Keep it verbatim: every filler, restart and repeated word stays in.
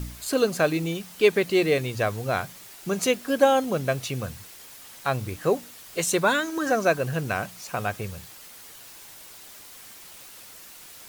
सोलोंसालिनि केफेटेरियानि जामुंआ मोनसे गोदान मोनदांथिमोन। आं बेखौ एसेबां मोजां जागोन होनना सानाखैमोन।